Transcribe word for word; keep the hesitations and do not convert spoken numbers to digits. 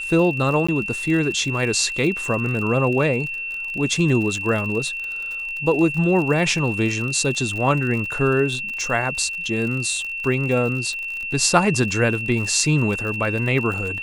filled not only with the fear that she might escape from him and run away, which he knew was groundless, but with more rational visions such as wandering curs, traps, gins, spring guns, besides a dread of being seen with her by the neighborhood.